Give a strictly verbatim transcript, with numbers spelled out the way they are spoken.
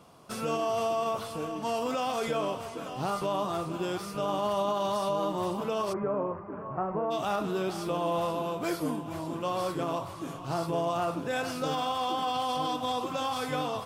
مولایا ابا عبدالله مولایا ابا عبدالله بگو مولایا ابا عبدالله مولایا